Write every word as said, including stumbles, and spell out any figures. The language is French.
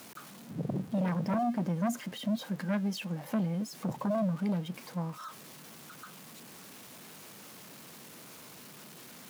Il ordonne que des inscriptions soient gravées sur la falaise pour commémorer la victoire.